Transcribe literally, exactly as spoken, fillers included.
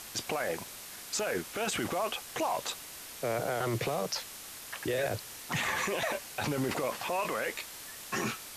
is playing. So, first we've got Plot. Uh, um, Plot? Yeah. And then we've got Hardwick.